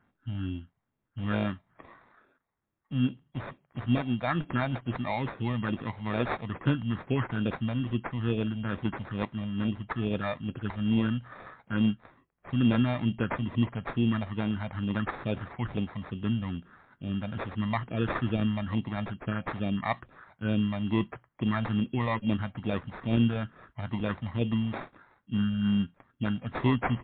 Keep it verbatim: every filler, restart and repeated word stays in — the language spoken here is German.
Hm. Ja. Ich, ich mag ein ganz kleines bisschen ausholen, weil ich auch weiß, oder ich könnte mir vorstellen, dass männliche Zuhörer, Linda ist wirklich in Ordnung, männliche Zuhörer da mit resonieren. Ähm, viele Männer, und da zähle ich nicht dazu, in meiner Vergangenheit haben eine ganz falsche Vorstellung von Verbindung. Und dann ist es, man macht alles zusammen, man hängt die ganze Zeit zusammen ab, ähm, man geht gemeinsam in Urlaub, man hat die gleichen Freunde, man hat die gleichen Hobbys, mh, man erzählt sich